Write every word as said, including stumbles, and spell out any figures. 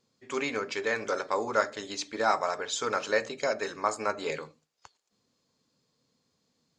Vetturino cedendo alla paura che gli ispirava la persona atletica del masnadiero.